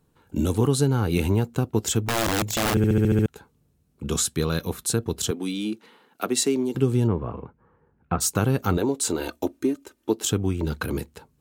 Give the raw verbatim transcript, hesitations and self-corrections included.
Novorozená jehňata potřebují nejdříve. Dospělé ovce potřebují, aby se jim někdo věnoval. A staré a nemocné opět potřebují nakrmit.